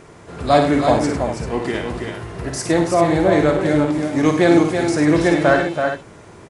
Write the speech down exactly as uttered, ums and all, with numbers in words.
library concept. concept. Okay, okay. It came from, you know, European, European, European, it's a European fact. fact.